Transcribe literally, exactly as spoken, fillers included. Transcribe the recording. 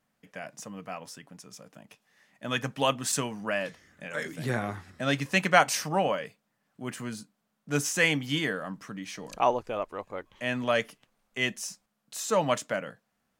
like that. Some of the battle sequences, I think, and like the blood was so red and everything. Yeah, and like you think about Troy, which was the same year, I'm pretty sure. I'll look that up real quick. And like it's so much better.